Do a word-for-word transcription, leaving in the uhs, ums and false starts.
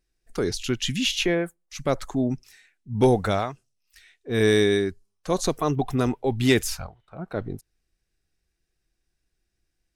to jest, czy rzeczywiście w przypadku Boga to, co Pan Bóg nam obiecał, tak, a więc